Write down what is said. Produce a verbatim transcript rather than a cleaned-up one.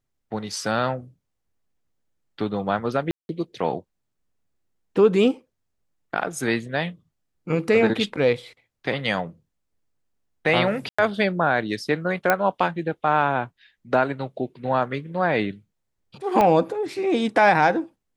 punição, tudo mais, meus amigos tudo troll. Tudinho? Às vezes, né? Não tem Quando um que eles preste. tenham. Tem um Ave. que é Ave Maria. Se ele não entrar numa partida pra dar ali no coco de um amigo, não é ele. Pronto, oxi, e tá errado.